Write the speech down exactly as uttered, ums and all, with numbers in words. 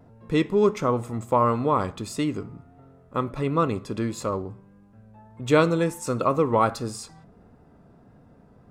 People would travel from far and wide to see them, and pay money to do so. Journalists and other writers